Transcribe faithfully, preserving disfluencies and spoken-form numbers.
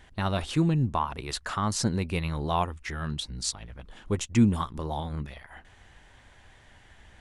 Now, the human body is constantly getting a lot of germs inside of it, which do not belong there.